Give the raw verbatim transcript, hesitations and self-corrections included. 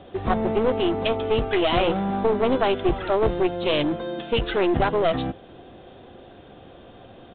Possibilities S C C A will renovate with solid brick gem, featuring double F.